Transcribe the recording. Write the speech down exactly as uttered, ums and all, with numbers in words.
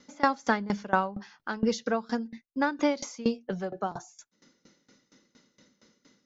Auf seine Frau angesprochen, nannte er sie „The Boss“.